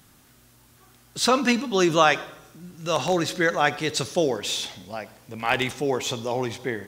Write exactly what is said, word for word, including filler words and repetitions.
Some people believe like the Holy Spirit, like it's a force, like the mighty force of the Holy Spirit.